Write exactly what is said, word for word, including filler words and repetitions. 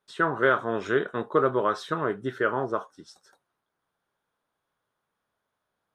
Versions réarrangées en collaboration avec différents artistes.